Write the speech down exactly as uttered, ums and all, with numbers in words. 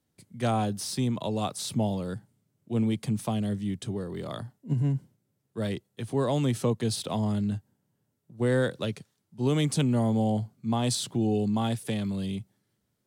God seem a lot smaller when we confine our view to where we are. Mm-hmm. Right? If we're only focused on where, like, Bloomington Normal, my school, my family,